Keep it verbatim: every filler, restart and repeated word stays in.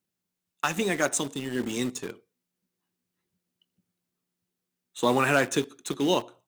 I think I got something you're gonna be into. So I went ahead, I took took a look.